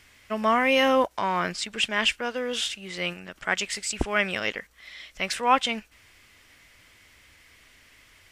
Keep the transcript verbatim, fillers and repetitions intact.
Mario on Super Smash Bros. Using the Project sixty-four emulator. Thanks for watching.